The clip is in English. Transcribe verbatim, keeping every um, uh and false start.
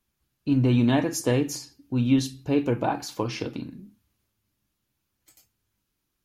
In the United States, we use paper bags for shopping.